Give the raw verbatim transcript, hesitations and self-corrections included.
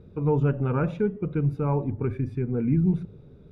продолжать наращивать потенциал и профессионализм